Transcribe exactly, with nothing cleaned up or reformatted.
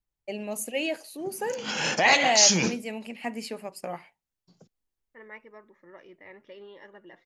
المصرية خصوصا ولا اكشن. كوميديا ممكن حد يشوفها بصراحة؟ انا معاكي برضو في الرأي ده، يعني تلاقيني اغلب الافلام